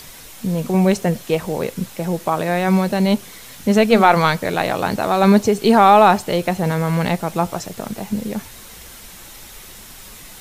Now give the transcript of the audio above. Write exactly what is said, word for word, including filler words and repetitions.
niin kuin muistan, että kehu, kehu paljon ja muuta, niin, niin sekin varmaan kyllä jollain tavalla. Mutta siis ihan ala-asteikäisenä mä mun ekat lapaset on tehnyt jo.